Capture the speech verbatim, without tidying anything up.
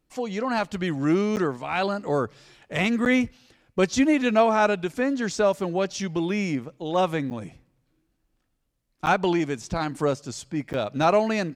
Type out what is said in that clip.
You don't have to be rude or violent or angry, but you need to know how to defend yourself in what you believe lovingly. I believe it's time for us to speak up, not only in